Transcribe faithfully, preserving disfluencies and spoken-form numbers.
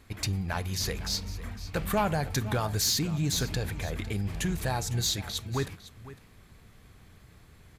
nineteen ninety-six. The product got the C E certificate in two thousand six with